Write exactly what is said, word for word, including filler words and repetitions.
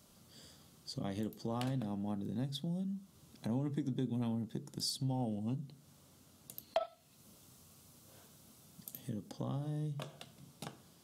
So I hit apply, now I'm on to the next one. I don't want to pick the big one, I want to pick the small one. Hit apply.